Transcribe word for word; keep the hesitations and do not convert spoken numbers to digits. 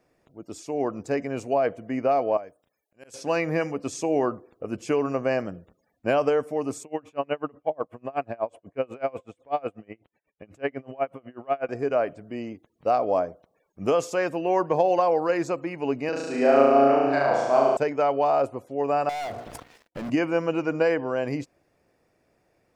with the sword, and taken his wife to be thy wife, and hast slain him with the sword of the children of Ammon. Now therefore the sword shall never depart from thine house, because thou hast despised me, and taken the wife of Uriah the Hittite to be thy wife. And thus saith the Lord, Behold, I will raise up evil against thee out of thine own house, and I will take thy wives before thine eyes, and give them unto the neighbor, and he